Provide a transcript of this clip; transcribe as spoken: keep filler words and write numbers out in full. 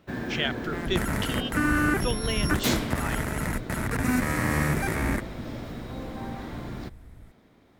Chapter fifteen, The Landslide.